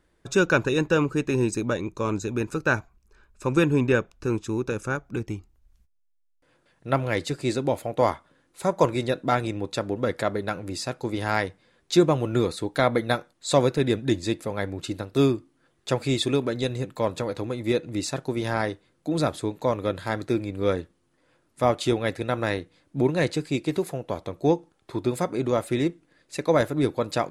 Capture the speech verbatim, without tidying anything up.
chưa cảm thấy yên tâm khi tình hình dịch bệnh còn diễn biến phức tạp. Phóng viên Huỳnh Điệp, thường trú tại Pháp đưa tin. Năm ngày trước khi dỡ bỏ phong tỏa, Pháp còn ghi nhận ba nghìn một trăm bốn mươi bảy ca bệnh nặng vì SARS-xê o vê hai, chưa bằng một nửa số ca bệnh nặng so với thời điểm đỉnh dịch vào ngày chín tháng tư. Trong khi số lượng bệnh nhân hiện còn trong hệ thống bệnh viện vì SARS-xê o vê hai cũng giảm xuống còn gần hai mươi tư nghìn người. Vào chiều ngày thứ Năm này, bốn ngày trước khi kết thúc phong tỏa toàn quốc, Thủ tướng Pháp Edouard Philippe sẽ có bài phát biểu quan trọng